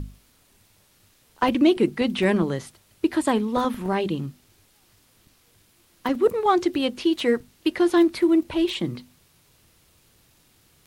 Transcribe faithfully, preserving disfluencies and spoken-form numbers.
I'd make a good journalist because I love writing. I wouldn't want to be a teacher because I'm too impatient.